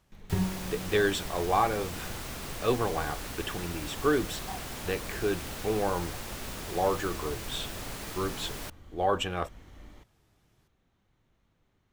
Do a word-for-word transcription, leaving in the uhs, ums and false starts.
th- there's a lot of overlap between these groups that could form larger groups, groups large enough